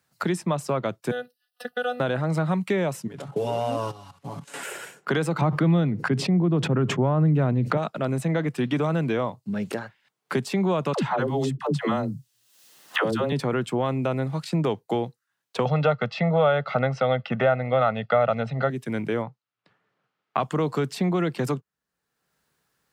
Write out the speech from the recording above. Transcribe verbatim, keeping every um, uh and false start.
크리스마스와 같은 특별한 날에 항상 함께해왔습니다. 와. 그래서 가끔은 그 친구도 저를 좋아하는 게 아닐까라는 생각이 들기도 하는데요. 마이 갓. 그 친구와 더 잘 보고 싶었지만 여전히 저를 좋아한다는 확신도 없고 저 혼자 그 친구와의 가능성을 기대하는 건 아닐까라는 생각이 드는데요. 앞으로 그 친구를 계속